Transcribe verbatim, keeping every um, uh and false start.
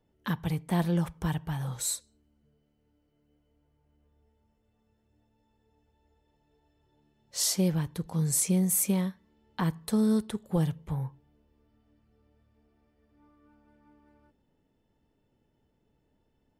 apretar los párpados. Lleva tu conciencia a todo tu cuerpo.